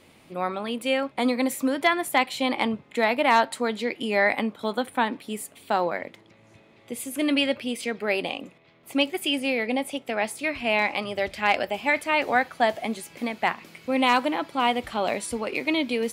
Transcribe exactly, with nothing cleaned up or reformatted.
normally do, and you're going to smooth down the section and drag it out towards your ear and pull the front piece forward. This is going to be the piece you're braiding. To make this easier, you're going to take the rest of your hair and either tie it with a hair tie or a clip and just pin it back. We're now going to apply the color, so what you're going to do is